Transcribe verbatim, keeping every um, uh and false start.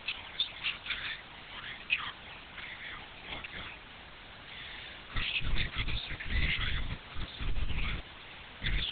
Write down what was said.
Християни, kada se križaju, kad se mole, bili su